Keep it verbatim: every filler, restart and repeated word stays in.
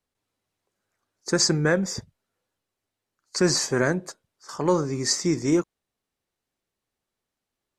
D tasemmamt, d tazefrant, texleḍ deg-s tidi akked tugdi.